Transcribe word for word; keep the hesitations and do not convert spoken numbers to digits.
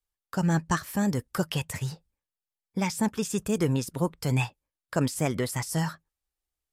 comme un parfum de coquetterie. La simplicité de Miss Brooke tenait, comme celle de sa sœur,